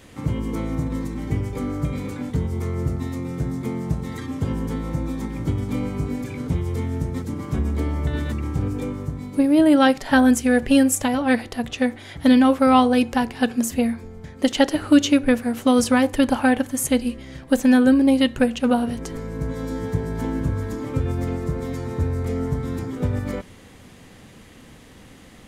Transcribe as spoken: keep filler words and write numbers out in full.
We really liked Helen's European-style architecture and an overall laid-back atmosphere. The Chattahoochee River flows right through the heart of the city with an illuminated bridge above it.